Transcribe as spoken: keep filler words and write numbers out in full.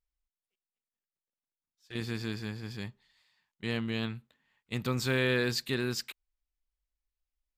Sí, sí, sí, sí, sí, sí. Bien, bien. Entonces, ¿quieres